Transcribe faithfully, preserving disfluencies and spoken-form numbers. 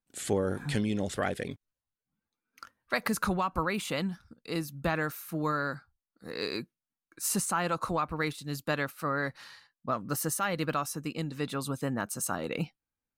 for communal thriving. Right, because cooperation is better for uh, societal cooperation is better for, well, the society, but also the individuals within that society.